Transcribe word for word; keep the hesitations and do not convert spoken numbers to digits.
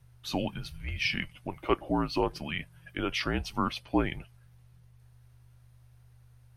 sole is V-shaped when cut horizontally in a transverse plane.